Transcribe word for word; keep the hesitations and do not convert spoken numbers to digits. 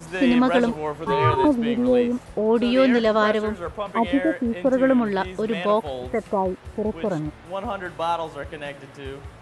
സിനിമകളും വീഡിയോയും ഓഡിയോ നിലവാരവും അധിക ഫീച്ചറുകളുമുള്ള ഒരു ബോക്സ് സെറ്റായി പുറത്തിറങ്ങി.